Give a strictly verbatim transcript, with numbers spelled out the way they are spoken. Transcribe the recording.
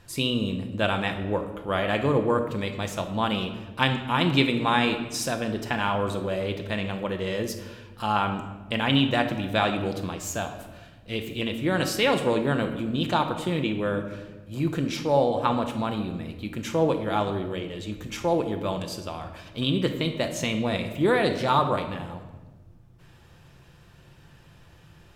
seeing that I'm at work, right? I go to work to make myself money. I'm I'm giving my seven to ten hours away, depending on what it is, um, and I need that to be valuable to myself. If and if you're in a sales role, you're in a unique opportunity where you control how much money you make. You control what your hourly rate is. You control what your bonuses are, and you need to think that same way. If you're at a job right now